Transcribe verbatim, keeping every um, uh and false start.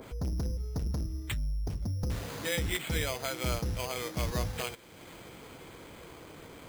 Yeah, usually I'll have a, I'll have a, a rough time.